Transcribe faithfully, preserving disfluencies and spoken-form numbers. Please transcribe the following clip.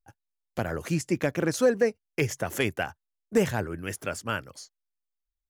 Para logística que resuelve, Estafeta. Déjalo en nuestras manos.